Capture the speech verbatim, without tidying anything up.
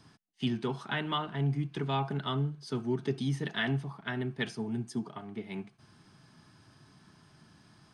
Fiel doch einmal ein Güterwagen an, so wurde dieser einfach einem Personenzug angehängt.